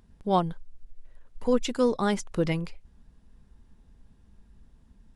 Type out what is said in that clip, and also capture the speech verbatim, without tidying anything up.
one. Portugal iced pudding.